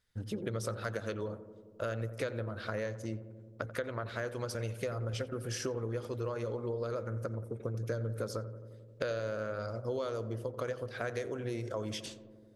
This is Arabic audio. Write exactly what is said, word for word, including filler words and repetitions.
نجيب لي مثلا حاجة حلوة، آه نتكلم عن حياتي، اتكلم عن حياته، مثلا يحكي لي عن مشاكله في الشغل وياخد رأيي، اقول له والله لا ده انت المفروض كنت تعمل كذا. آه هو لو بيفكر ياخد حاجة يقول لي او يشتري